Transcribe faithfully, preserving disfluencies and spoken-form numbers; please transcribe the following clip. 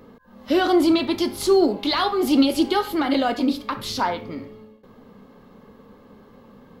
Hören Sie mir bitte zu. Glauben Sie mir, Sie dürfen meine Leute nicht abschalten.